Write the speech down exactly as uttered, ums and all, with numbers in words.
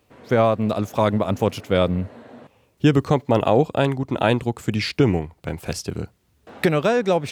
werden, alle Fragen beantwortet werden. Hier bekommt man auch einen guten Eindruck für die Stimmung beim Festival. Generell, glaube ich,